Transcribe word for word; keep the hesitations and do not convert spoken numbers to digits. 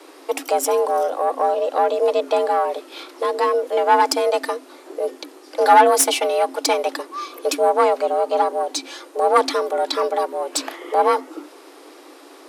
tugeze nga oliyimiridde nga wali ne babatendeka nga waliwo session ey'okutendeka nti bw'oba oyogera oyogera bw'oti bw'oba otambula otambula bw'oti bw'oba